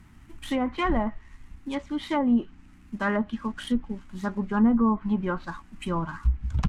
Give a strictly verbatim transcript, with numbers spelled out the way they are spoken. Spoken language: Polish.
Przyjaciele nie słyszeli dalekich okrzyków zagubionego w niebiosach upiora.